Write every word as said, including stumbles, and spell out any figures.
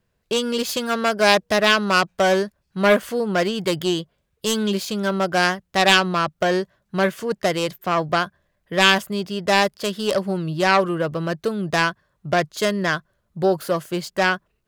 ꯏꯪ ꯂꯤꯁꯤꯡ ꯑꯃꯒ ꯇꯔꯥꯃꯥꯄꯜ ꯃꯔꯐꯨ ꯃꯔꯤꯗꯒꯤ ꯏꯪ ꯂꯤꯁꯤꯡ ꯑꯃꯒ ꯇꯔꯥꯃꯥꯄꯜ ꯃꯔꯐꯨꯇꯔꯦꯠ ꯐꯥꯎꯕ ꯔꯥꯖꯅꯤꯇꯤꯗ ꯆꯍꯤ ꯑꯍꯨꯝ ꯌꯥꯎꯔꯨꯔꯕ ꯃꯇꯨꯡꯗ ꯕꯆꯆꯟꯅ ꯕꯣꯛꯁ ꯑꯣꯐꯤꯁꯇ